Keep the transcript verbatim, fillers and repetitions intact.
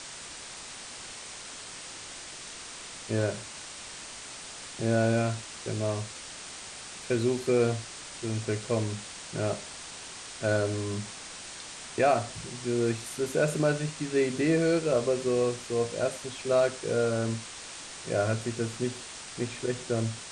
Ja. Ja, ja, genau. Versuche zu entkommen. Ja. Ähm, ja, so, ich, das ist das erste Mal, dass ich diese Idee höre, aber so, so auf ersten Schlag, ähm, ja, hört sich das nicht, nicht schlecht an.